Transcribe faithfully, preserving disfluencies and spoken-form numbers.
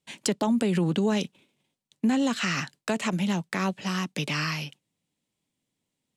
จะต้องไปรู้ด้วยนั่นแหละค่ะก็ทำให้เราก้าวพลาดไปได้